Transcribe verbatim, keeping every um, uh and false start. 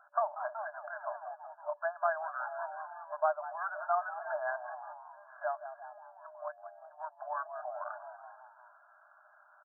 Oh, I, I know, I know. Obey my orders, for by the word of an honest man shall you do what you were born for.